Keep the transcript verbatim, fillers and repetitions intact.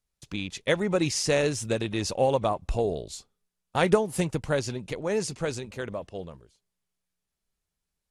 speech, everybody says that it is all about polls. I don't think the president, when has the president cared about poll numbers?